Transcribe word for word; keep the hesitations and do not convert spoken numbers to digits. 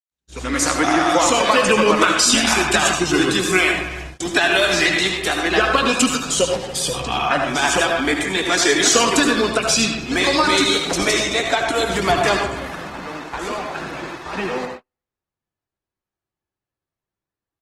Non mais ça veut dire quoi? Sortez de mon taxi, c'est ce que je veux dire, frère. Tout à l'heure, j'ai dit que tu avais la... Il n'y a pas de tout... Madame, mais tu n'es pas sérieux. Sortez de mon taxi. Mais, mais, tu... mais il est quatre heures du matin. Alors, allez.